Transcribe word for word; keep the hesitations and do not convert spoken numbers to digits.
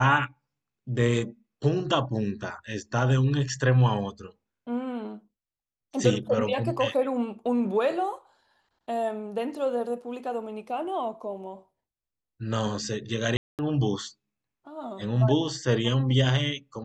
está de punta a punta, está de un extremo a otro. Mm. Entonces, Sí, pero ¿tendría que como que coger un, un vuelo em, dentro de República Dominicana o cómo? no, se llegaría en un bus. En Ah, un vale. bus sería un viaje como